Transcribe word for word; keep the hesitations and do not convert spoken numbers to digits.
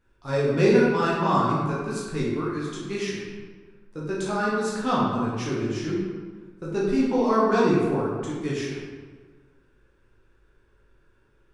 I have made up my mind that this paper is to issue, that the time has come when it should issue, that the people are ready for it to issue.